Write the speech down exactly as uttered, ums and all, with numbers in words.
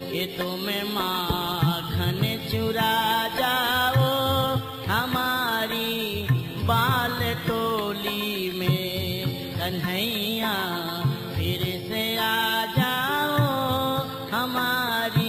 ये तुम्हें माखन चुरा जाओ हमारी बाल टोली में, कन्हैया फिर से आ जाओ हमारी